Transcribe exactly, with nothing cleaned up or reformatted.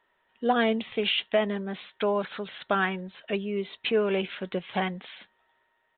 Lionfish venomous dorsal spines are used purely for defense.